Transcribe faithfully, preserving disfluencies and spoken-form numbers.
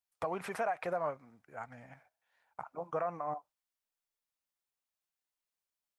طويل في فرق كده ما- يعني لونج ران اه.